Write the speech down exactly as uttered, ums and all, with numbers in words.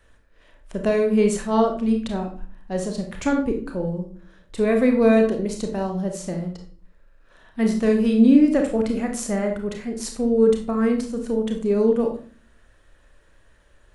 For though his heart leaped up, as at a trumpet call, to every word that Mister Bell had said, and though he knew that what he had said would henceforward bind the thought of the old